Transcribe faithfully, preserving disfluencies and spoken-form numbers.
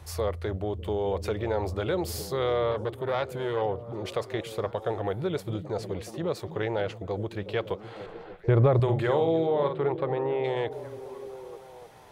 ar tai būtų atsarginiams dalims, bet kuriuo atveju šitas skaičius yra pakankamai didelis, vidutinės valstybės, Ukraina, aišku, galbūt reikėtų ir dar daugiau, turint omeny